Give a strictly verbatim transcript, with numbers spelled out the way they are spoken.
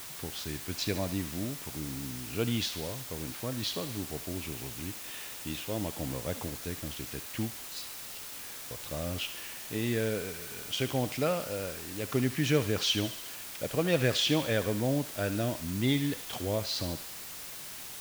pour ces petits rendez-vous, pour une jolie histoire, encore une fois. L'histoire que je vous propose aujourd'hui, l'histoire qu'on me racontait quand j'étais tout petit, votre âge. Et euh, ce conte-là, euh, il a connu plusieurs versions. La première version, elle remonte à l'an mille trois cent